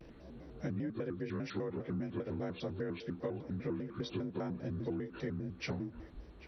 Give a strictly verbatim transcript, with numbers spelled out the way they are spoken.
A new television show documented the lives of various people, including Christian Grant and Louis Kim Chong.